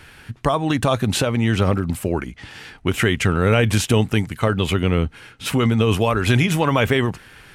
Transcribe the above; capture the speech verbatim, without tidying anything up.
Probably talking seven years, one hundred forty with Trey Turner. And I just don't think the Cardinals are going to swim in those waters. And he's one of my favorite